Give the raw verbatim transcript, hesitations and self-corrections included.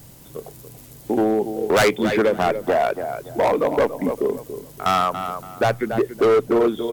who rightly should have had that. Small number of people. Um, that would be, those